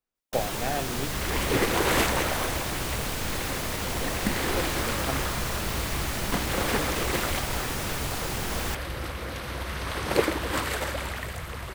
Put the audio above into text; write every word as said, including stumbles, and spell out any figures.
ก่อนหน้านี้